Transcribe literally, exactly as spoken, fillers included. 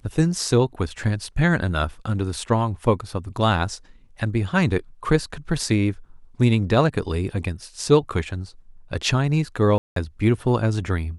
The thin silk was transparent enough under the strong focus of the glass, and behind it Chris could perceive, leaning delicately against silk cushions, a Chinese girl as beautiful as a dream.